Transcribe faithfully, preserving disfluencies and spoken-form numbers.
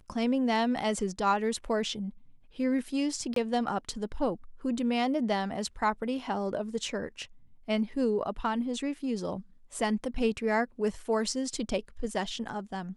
claiming them as his daughter's portion. He refused to give them up to the Pope, who demanded them as property held of the Church, and who, upon his refusal, sent the Patriarch with forces to take possession of them.